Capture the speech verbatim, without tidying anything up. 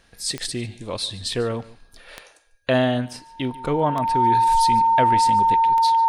At sixty, you've also seen zero. And you go on until you've seen every single digit.